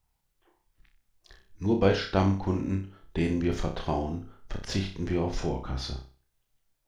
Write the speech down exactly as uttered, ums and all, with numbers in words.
Nur bei Stammkunden, denen wir vertrauen, verzichten wir auf Vorkasse.